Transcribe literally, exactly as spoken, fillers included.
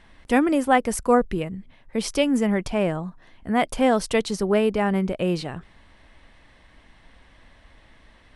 Germany's like a scorpion. Her sting's in her tail, and that tail stretches away down into Asia.